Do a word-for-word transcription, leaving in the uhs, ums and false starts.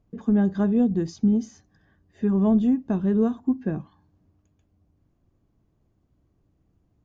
Les premières gravures de Smith furent vendues par Edward Cooper.